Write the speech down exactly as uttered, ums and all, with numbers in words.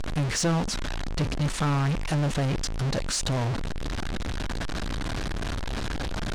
exalt, dignify, elevate and extol.